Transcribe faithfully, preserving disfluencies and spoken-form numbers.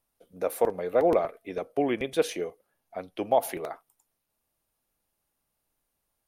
de forma irregular i de pol·linització entomòfila.